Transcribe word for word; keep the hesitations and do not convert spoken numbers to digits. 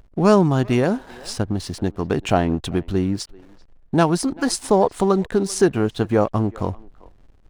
"Well, my dear," said Missus Nickleby, trying to be pleased, "now isn't this thoughtful and considerate of your uncle?"